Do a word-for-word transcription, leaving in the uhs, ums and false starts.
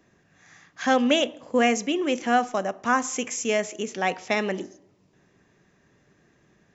Her maid, who has been with her for the past six years, is like family.